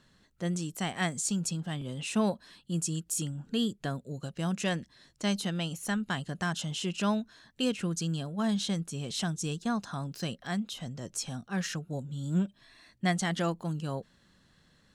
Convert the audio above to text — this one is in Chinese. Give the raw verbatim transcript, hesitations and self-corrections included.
登记在案性侵犯人数以及警力等五个标准，在全美三百个大城市中列出今年万圣节上街要糖最安全的前二十五名。南加州共有